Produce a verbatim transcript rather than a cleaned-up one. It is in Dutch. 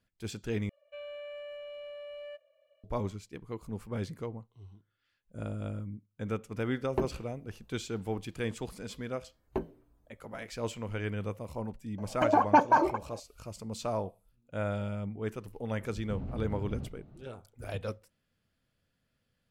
tussen trainingen pauzes. Die heb ik ook genoeg voorbij zien komen. Mm-hmm. Um, en dat, wat hebben jullie dat wel eens gedaan? Dat je tussen bijvoorbeeld je traint 's ochtends en 's middags. Ik kan me eigenlijk zelfs nog herinneren dat dan gewoon op die massagebank gewoon gast, gasten massaal, um, hoe heet dat, op online casino, alleen maar roulette spelen. Ja, nee, dat